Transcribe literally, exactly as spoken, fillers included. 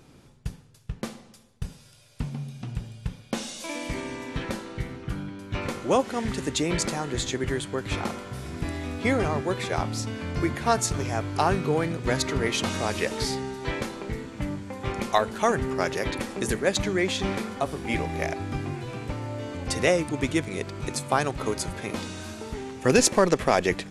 Welcome to the Jamestown Distributors Workshop. Here in our workshops, we constantly have ongoing restoration projects. Our current project is the restoration of a beetle cat. Today we'll be giving it its final coats of paint. For this part of the project,